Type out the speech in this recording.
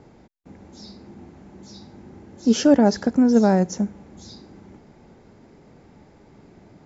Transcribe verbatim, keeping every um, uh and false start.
еще раз как называется